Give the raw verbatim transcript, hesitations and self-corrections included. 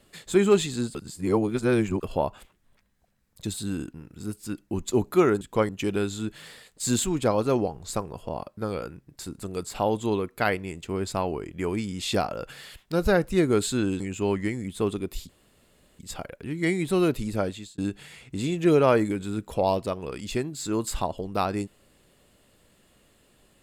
所以说，其实给我一个这样的话，就是嗯，是我我个人观点觉得是，指数假如在往上的话，那个整个操作的概念就会稍微留意一下了。那再来第二个是，比如说元宇宙这个题材了，就元宇宙这个题材其实已经热到一个就是夸张了。以前只有炒宏达电